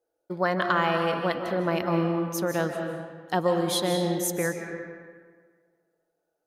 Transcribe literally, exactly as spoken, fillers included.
When I went through my own sort of evolution, spirit